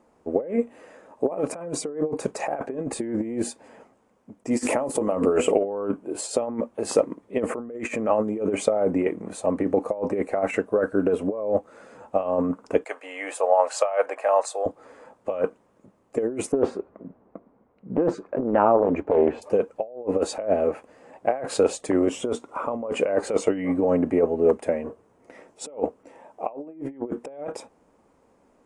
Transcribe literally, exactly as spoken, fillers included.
way, a lot of times they're able to tap into these these council members or some some information on the other side. The some people call it the Akashic record as well, um, that could be used alongside the council. But there's this this knowledge base that all of us have access to. It's just how much access are you going to be able to obtain? So I'll leave you with that.